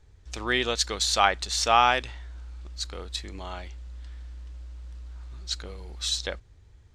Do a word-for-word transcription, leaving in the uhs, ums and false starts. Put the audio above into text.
Three, let's go side to side. Let's go to my, let's go step